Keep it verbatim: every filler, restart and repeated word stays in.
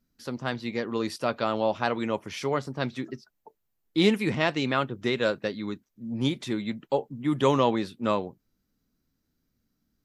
Sometimes you get really stuck on, well, how do we know for sure? Sometimes you, it's even if you had the amount of data that you would need to, you you don't always know.